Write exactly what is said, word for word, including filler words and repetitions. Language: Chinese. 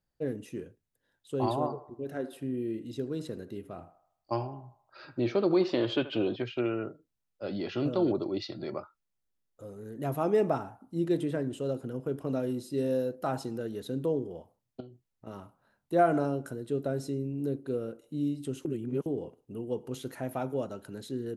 个人去，所以说也不哦会太去一些危险的地方。哦，你说的危险是指就是呃野生动物的危险，对吧？呃，两方面吧，一个就像你说的，可能会碰到一些大型的野生动物啊。第二呢，可能就担心那个一就是路隐密路，如果不是开发过的，可能是